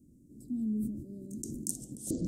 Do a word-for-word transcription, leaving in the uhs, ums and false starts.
Mine isn't really.